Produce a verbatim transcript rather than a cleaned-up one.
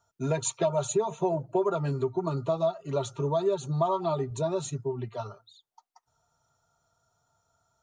L'excavació fou pobrament documentada i les troballes mal analitzades i publicades.